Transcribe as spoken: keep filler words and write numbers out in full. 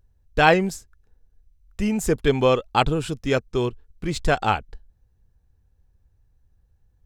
Times, তিন September আঠারোশো তিয়াত্তর, পৃষ্ঠা আট